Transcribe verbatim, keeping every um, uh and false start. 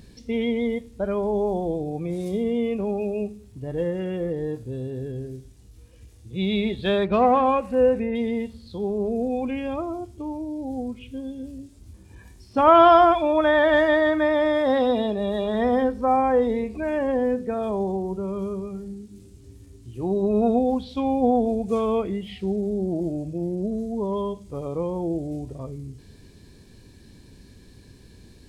sti prominu dreve Liże godwi sulia duszy Saule mene zeigne gauder Jusuga ishumu parodai